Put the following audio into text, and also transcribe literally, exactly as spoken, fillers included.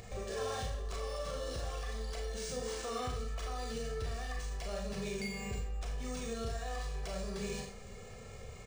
So fun, how you act like me. You even laugh like me.